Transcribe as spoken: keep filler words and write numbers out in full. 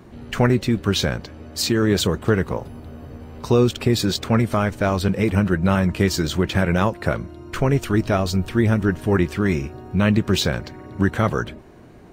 twenty-two percent, serious or critical. Closed cases twenty-five thousand eight hundred nine cases which had an outcome, twenty-three thousand three hundred forty-three, ninety percent, recovered.